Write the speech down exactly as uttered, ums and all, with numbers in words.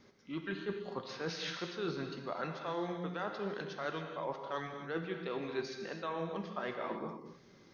Übliche Prozessschritte sind die Beantragung, Bewertung, Entscheidung, Beauftragung, Review der umgesetzten Änderungen und Freigabe.